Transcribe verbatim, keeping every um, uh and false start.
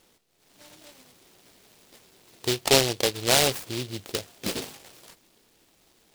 Прикольно, так знаешь, видите.